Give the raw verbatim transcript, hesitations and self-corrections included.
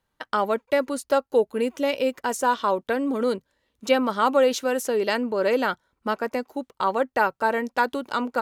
आवडटें पुस्तक कोंकणीतलें एक आसा हांवठण म्हणून जें महाबळेश्वर सैलान बरयलां म्हाका तें खूब आवडटा कारण तातूंत आमकां